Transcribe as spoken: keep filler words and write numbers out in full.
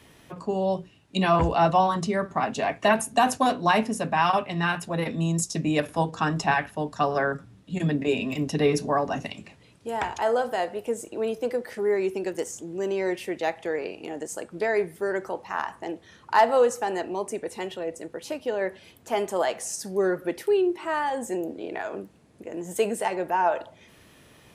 cool, you know, a volunteer project. That's that's what life is about, and that's what it means to be a full contact, full color human being in today's world, I think. Yeah, I love that, because when you think of career, you think of this linear trajectory, you know, this like very vertical path. And I've always found that multi-potentialites in particular tend to like swerve between paths and, you know, and zigzag about.